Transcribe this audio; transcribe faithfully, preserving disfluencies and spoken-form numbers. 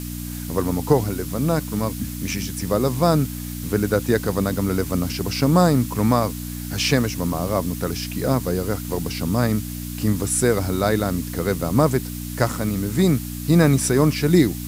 אבל במקור הלבנה, כלומר מישהי שצבעה לבן, ולדעתי הכוונה גם ללבנה שבשמיים, כלומר השמש במערב נוטה לשקיעה והירח כבר בשמיים, כי מבשר הלילה המתקרב והמוות, כך אני מבין, הנה הניסיון שלי הוא